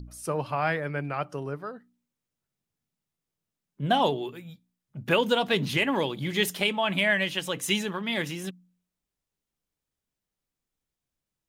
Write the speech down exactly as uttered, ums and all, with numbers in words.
so high and then not deliver? No, build it up in general. You just came on here and it's just like season premiere, season.